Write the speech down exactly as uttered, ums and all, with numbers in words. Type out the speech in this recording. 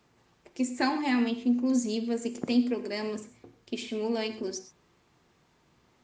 que são realmente inclusivas e que têm programas que estimulam a inclusão.